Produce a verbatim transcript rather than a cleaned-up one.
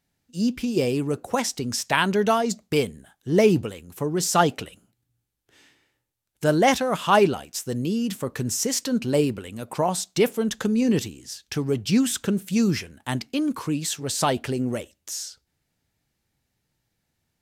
E P A requesting standardised bin labelling for recycling. The letter highlights the need for consistent labelling across different communities to reduce confusion and increase recycling rates.